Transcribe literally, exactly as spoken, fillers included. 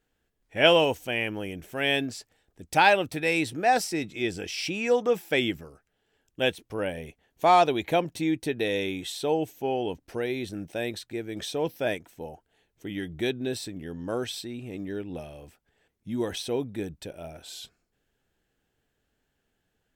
Hello, family and friends. The title of today's message is A Shield of Favor. Let's pray. Father, we come to you today so full of praise and thanksgiving, so thankful for your goodness and your mercy and your love. You are so good to us.